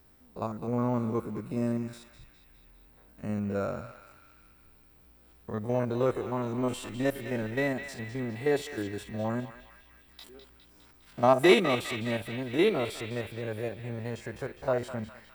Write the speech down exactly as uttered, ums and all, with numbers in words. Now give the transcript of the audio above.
a lot going on in the book of beginnings. And uh, we're going to look at one of the most significant events in human history this morning. Not the most significant, the most significant event in human history took place when